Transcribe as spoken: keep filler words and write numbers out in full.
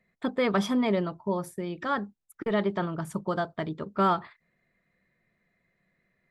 例えばシャネルの香水が作られたのがそこだったりとか、